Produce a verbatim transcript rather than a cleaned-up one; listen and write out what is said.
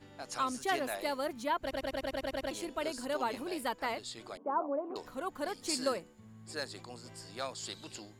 आमच्या रस्त्यावर ज्या प्रकारशीरपणे घरं वाढवली जात आहेत त्यामुळे मी खरोखरच चिडलोय.